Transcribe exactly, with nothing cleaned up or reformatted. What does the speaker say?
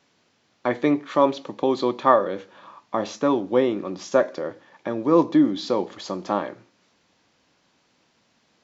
I think Trump's proposed tariffs are still weighing on the sector and will do so for some time.